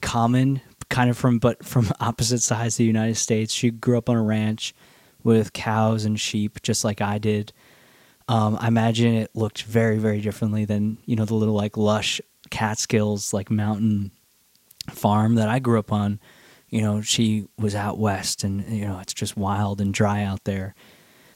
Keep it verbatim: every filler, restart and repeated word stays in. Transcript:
common, kind of from but from opposite sides of the United States. She grew up on a ranch with cows and sheep, just like I did. Um, I imagine it looked very, very differently than, you know, the little like lush Catskills, like mountain farm that I grew up on. You know, she was out west and, you know, it's just wild and dry out there.